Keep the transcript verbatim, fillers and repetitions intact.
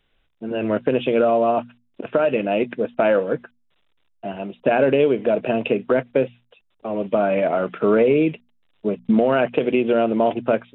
And then we're finishing it all off the Friday night with fireworks. Um, Saturday, we've got a pancake breakfast, followed by our parade with more activities around the multiplex